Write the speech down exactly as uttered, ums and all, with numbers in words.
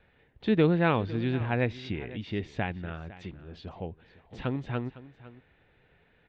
就是刘克襄老师，就是他在写一些山啊景的时候，常常